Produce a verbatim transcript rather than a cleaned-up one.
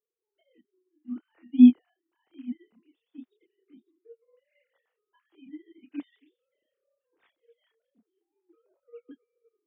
wieder eine Geschichte nicht. Eine Geschichte.